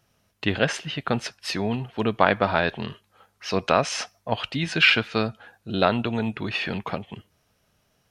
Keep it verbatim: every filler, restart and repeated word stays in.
Die restliche Konzeption wurde beibehalten, so dass auch diese Schiffe Landungen durchführen konnten.